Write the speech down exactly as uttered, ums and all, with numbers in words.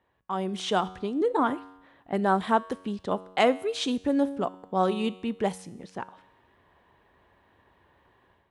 I am sharpening the knife, and I'll have the feet off every sheep in the flock while you'd be blessing yourself."